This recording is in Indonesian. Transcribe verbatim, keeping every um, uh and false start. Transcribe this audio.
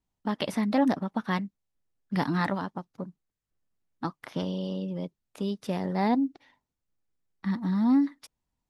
Pakai sandal nggak apa-apa kan? Nggak ngaruh apapun. Oke, berarti jalan. Ah, ah.